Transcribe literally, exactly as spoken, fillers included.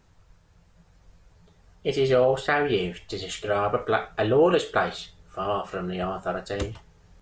It is also used to describe a lawless place far from the authorities.